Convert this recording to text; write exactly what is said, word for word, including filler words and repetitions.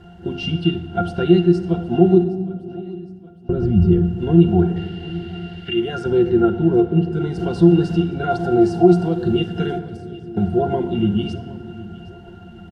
Учитель, обстоятельства могут развития, но не более. Привязывает ли натура умственные способности и нравственные свойства к некоторым формам или действиям?